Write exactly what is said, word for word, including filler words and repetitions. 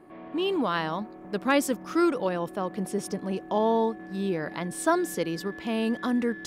Meanwhile, the price of crude oil fell consistently all year, and some cities were paying under